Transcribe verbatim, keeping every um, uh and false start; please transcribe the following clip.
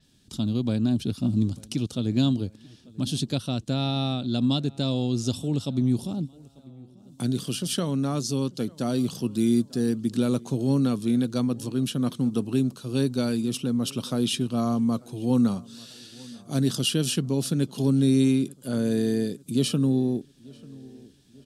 אני רואה בעיניים שלך, אני מתקיל אותך לגמרי. משהו שככה אתה למדת או זכור לך במיוחד? אני חושב שהעונה הזאת הייתה ייחודית בגלל הקורונה, והנה גם הדברים שאנחנו מדברים כרגע, יש להם השלכה ישירה מהקורונה. אני חושב שבאופן עקרוני, יש לנו